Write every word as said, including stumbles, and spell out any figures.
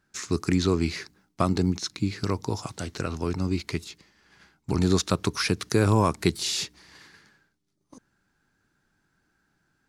v krízových pandemických rokoch a aj teraz vojnových, keď bol nedostatok všetkého a keď